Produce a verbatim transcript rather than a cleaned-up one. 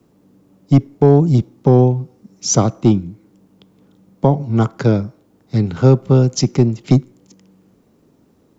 Epok Epok Sardin, Pork Knuckle and Herbal Chicken Feet